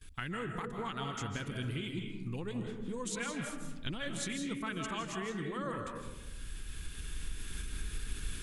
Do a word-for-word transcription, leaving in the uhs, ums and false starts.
I know but one archer better than he, Loring, yourself, and I have seen the finest archery in the world.